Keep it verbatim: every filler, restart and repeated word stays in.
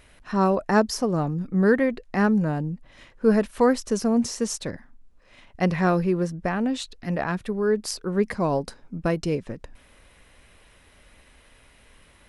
how Absalom murdered Amnon, who had forced his own sister, and how he was banished and afterwards recalled by David.